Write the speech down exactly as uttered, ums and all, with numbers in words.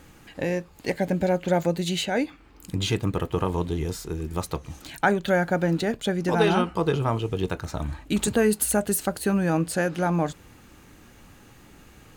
Jaka temperatura wody dzisiaj? Dzisiaj temperatura wody jest dwa stopnie. A jutro jaka będzie przewidywana? Podejrzewam, podejrzewam, że będzie taka sama. I czy to jest satysfakcjonujące dla morza?